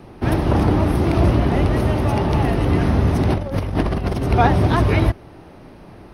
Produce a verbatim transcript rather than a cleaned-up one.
Was?